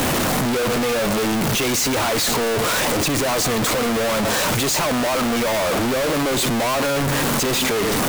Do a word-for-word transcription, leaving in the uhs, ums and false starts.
the opening of the J C High School in two thousand twenty-one, of just how modern we are. We are the most modern district